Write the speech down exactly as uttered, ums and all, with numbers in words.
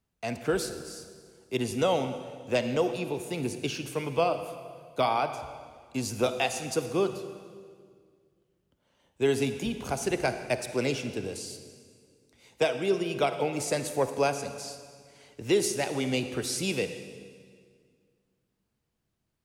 and curses. It is known that no evil thing is issued from above. God is the essence of good. There is a deep Hasidic explanation to this, that really God only sends forth blessings. This that we may perceive it